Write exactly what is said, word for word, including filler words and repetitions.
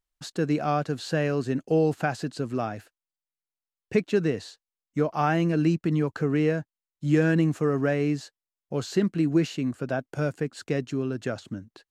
Master the art of sales in all facets of life. Picture this: you're eyeing a leap in your career, yearning for a raise, or simply wishing for that perfect schedule adjustment.